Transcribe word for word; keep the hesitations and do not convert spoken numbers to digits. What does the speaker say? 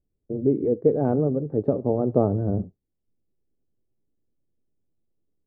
Bị kết án mà vẫn phải chọn phòng an toàn hả?